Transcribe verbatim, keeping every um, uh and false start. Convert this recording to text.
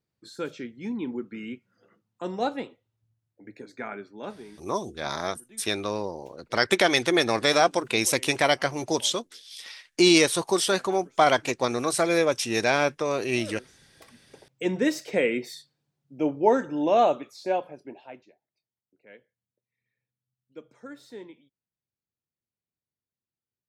such a union would be unloving. Because God is loving. No, ya siendo prácticamente menor de edad, porque hice aquí en Caracas un curso, y esos cursos es como para que cuando uno sale de bachillerato y yo. In this case, the word love itself has been hijacked. Okay? The person